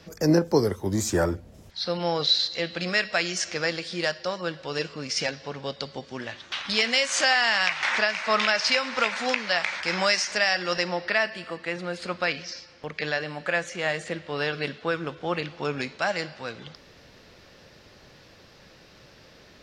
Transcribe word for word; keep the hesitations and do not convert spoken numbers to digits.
En el Poder Judicial. Somos el primer país que va a elegir a todo el Poder Judicial por voto popular. Y en esa transformación profunda que muestra lo democrático que es nuestro país, porque la democracia es el poder del pueblo, por el pueblo y para el pueblo,